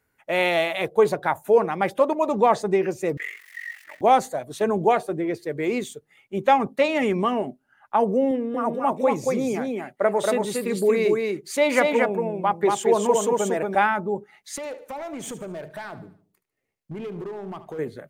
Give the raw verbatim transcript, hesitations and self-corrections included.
é, é coisa cafona, mas todo mundo gosta de receber. Gosta? Você não gosta de receber isso? Então, tenha em mão algum, alguma, alguma coisinha, coisinha para você, você distribuir, distribuir, seja, seja para um, uma pessoa, uma pessoa no supermercado. supermercado. Se, falando em supermercado, me lembrou uma coisa.